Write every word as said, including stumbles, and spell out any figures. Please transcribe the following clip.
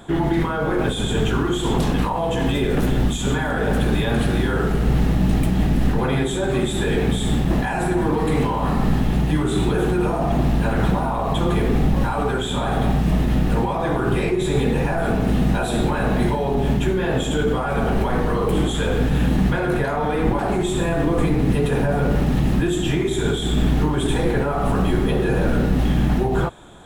You will be my witnesses in Jerusalem, in all Judea, Samaria, to the ends of the earth. And when he had said these things, as they were looking on, he was lifted up, and a cloud took him out of their sight. And while they were gazing into heaven as he went, behold, two men stood by them in white robes and said, Men of Galilee, why do you stand looking into heaven? This Jesus, who was taken up from you into heaven, will come